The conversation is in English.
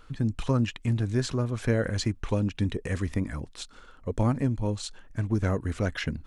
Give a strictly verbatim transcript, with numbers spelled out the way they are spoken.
Washington plunged into this love affair as he plunged into everything else, upon impulse and without reflection.